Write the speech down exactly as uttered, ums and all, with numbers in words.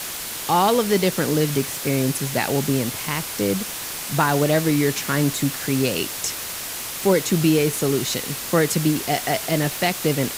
all of the different lived experiences that will be impacted by whatever you're trying to create for it to be a solution, for it to be a, a, an effective and